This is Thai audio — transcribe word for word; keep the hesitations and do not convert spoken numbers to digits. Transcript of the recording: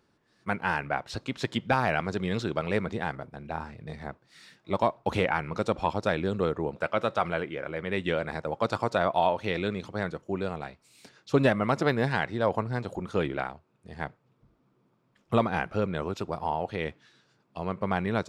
มันอ่านแบบสกิปสกิปได้แล้วมันจะมีหนังสือบางเล่มที่อ่านแบบนั้นได้นะครับแล้วก็โอเคอ่านมันก็จะพอเข้าใจเรื่องโดยรวมแต่ก็จะจำรายละเอียดอะไรไม่ได้เยอะนะฮะแต่ว่าก็จะเข้าใจว่าอ๋อโอเคเรื่องนี้เขาพยายามจะพูดเรื่องอะไรส่วนใหญ่มันมักจะเป็นเนื้อหาที่เราค่อนข้างจะคุ้นเคยอยู่แล้วนะครับเรามาอ่านเพิ่มเนี่ยเรารู้สึกว่าอ๋อโอเคอ๋อมันประมาณนี้เรา